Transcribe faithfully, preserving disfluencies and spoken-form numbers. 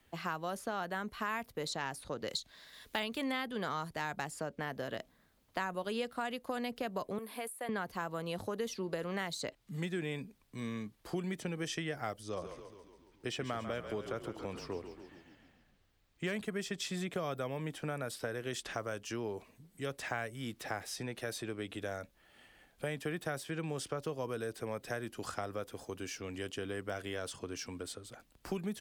حواس آدم پرت بشه از خودش، برای اینکه ندونه آه در بساط نداره. در واقع یه کاری کنه که با اون حس ناتوانی خودش روبرو نشه. میدونین پول میتونه بشه یه ابزار، بشه منبع قدرت و کنترل، یا اینکه بشه چیزی که آدما میتونن از طریقش توجه یا تایید، تحسین کسی رو بگیرن و اینطوری تصویر مثبت و قابل اعتمادتری تو خلوت خودشون یا جلوی بقیه از خودشون بسازن. پول